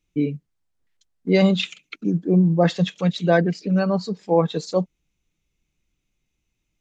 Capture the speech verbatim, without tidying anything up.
E, e a gente, bastante quantidade assim, não é nosso forte, é só